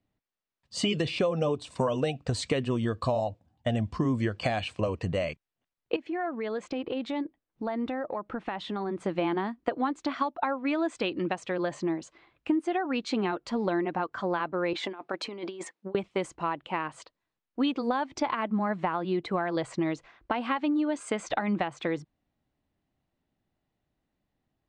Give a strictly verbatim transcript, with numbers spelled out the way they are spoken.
See the show notes for a link to schedule your call and improve your cash flow today. If you're a real estate agent, lender, or professional in Savannah that wants to help our real estate investor listeners, consider reaching out to learn about collaboration opportunities with this podcast. We'd love to add more value to our listeners by having you assist our investors